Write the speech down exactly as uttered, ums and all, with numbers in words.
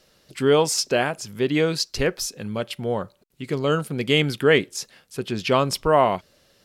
Drills, stats, videos, tips, and much more. You can learn from the game's greats, such as John Spraw,